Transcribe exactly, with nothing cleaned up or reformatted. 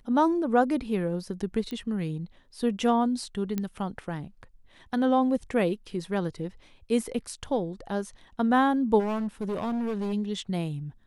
Among the rugged heroes of the British Marine, Sir John stood in the front rank, and along with Drake, his relative, is extolled as a man born for the honour of the English name,